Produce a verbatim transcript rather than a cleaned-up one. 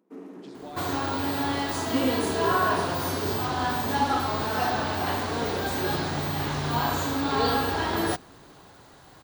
Which is why